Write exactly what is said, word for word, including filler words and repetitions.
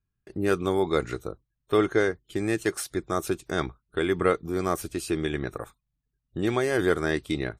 Ни одного гаджета, только Кинетикс пятнадцать эм, калибра двенадцать целых семь десятых миллиметра. Не моя верная Киня,